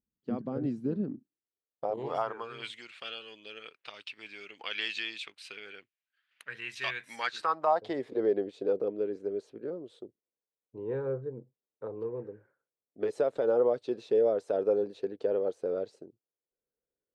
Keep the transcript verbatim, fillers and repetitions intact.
Ya ben izlerim. Ben bu Erman Özgür falan onları takip ediyorum. Ali Ece'yi çok severim. Ali Ece evet. Maçtan daha keyifli benim için adamları izlemesi, biliyor musun? Niye abi? Anlamadım. Mesela Fenerbahçeli şey var, Serdar Ali Çeliker var, seversin.